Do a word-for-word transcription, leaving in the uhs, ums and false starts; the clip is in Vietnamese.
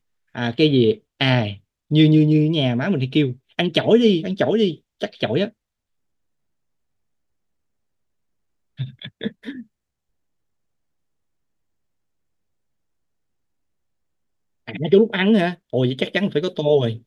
À, cây gì? À, như như như nhà má mình hay kêu ăn chổi đi, ăn chổi đi, chắc chổi á. À, trong lúc ăn hả? Ôi vậy chắc chắn phải có tô rồi.